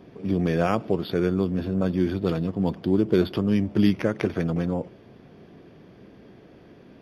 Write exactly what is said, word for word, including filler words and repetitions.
de humedad por ser en los meses más lluviosos del año como octubre, pero esto no implica que el fenómeno